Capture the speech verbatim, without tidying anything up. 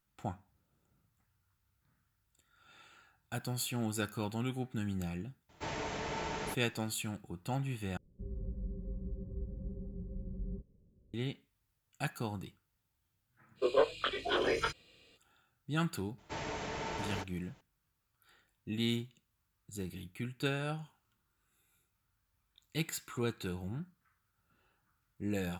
Point. Attention aux accords dans le groupe nominal. Fais attention au temps du verbe. Il est accordé. Bientôt, virgule, les agriculteurs exploiteront leurs